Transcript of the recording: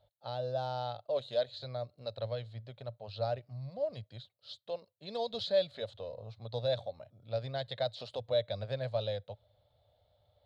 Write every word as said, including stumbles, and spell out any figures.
Αλλά όχι, άρχισε να, να τραβάει βίντεο και να ποζάρει μόνη της. Στον... Είναι όντως selfie αυτό, με το δέχομαι. Δηλαδή να και κάτι σωστό που έκανε. Δεν έβαλε το